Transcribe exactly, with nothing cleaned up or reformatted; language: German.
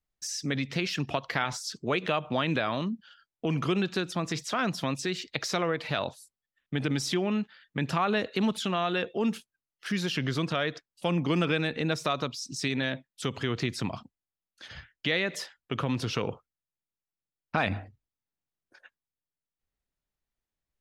Meditation Podcasts Wake Up, Wind Down und gründete zweitausendzweiundzwanzig Accelerate Health mit der Mission, mentale, emotionale und physische Gesundheit von Gründerinnen in der Startup-Szene zur Priorität zu machen. Gerrit, willkommen zur Show. Hi.